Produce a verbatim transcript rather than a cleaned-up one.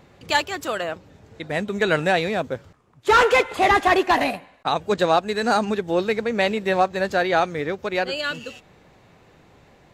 क्या क्या छोड़े हम? कि बहन तुम क्या लड़ने आई हो यहाँ पे? जान के छेड़ाछाड़ी कर रहे हैं। आपको जवाब नहीं देना, आप मुझे बोल रहे कि भाई मैं नहीं जवाब देना चाह रही, आप मेरे ऊपर यार। नहीं, आप